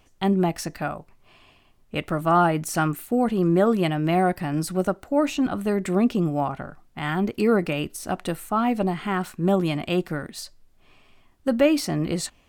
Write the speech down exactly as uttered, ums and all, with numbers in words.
and Mexico. It provides some forty million Americans with a portion of their drinking water and irrigates up to five and a half million acres. The basin is